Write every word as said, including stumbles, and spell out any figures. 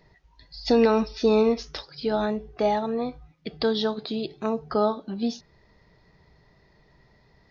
Son ancienne structure interne est aujourd'hui encore visible.